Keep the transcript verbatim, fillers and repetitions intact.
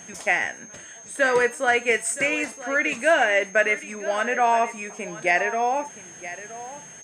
you can. So it's like it stays pretty good, but if you want it off, you can get it off.